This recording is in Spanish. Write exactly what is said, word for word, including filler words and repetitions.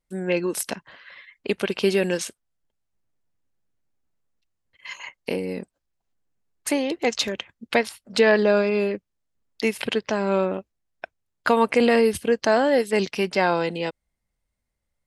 me gusta. Y porque yo no, s- eh, sí, es chévere. Pues yo lo he disfrutado, como que lo he disfrutado desde el que ya venía.